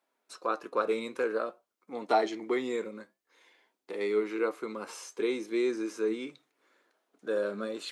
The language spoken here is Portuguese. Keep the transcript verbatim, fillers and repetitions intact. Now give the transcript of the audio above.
às quatro e quarenta já vontade no banheiro, né? Até hoje já fui umas três vezes aí, é, mas